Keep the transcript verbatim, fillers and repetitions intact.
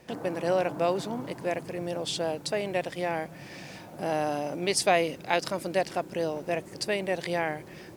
Ik ben er heel erg boos om. Ik werk er inmiddels uh, tweeëndertig jaar. Uh, mits wij uitgaan van dertig april werk ik tweeëndertig jaar